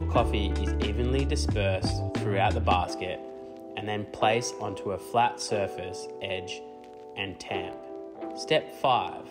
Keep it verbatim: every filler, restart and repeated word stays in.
Coffee is evenly dispersed throughout the basket and then placed onto a flat surface edge and tamp. Step five.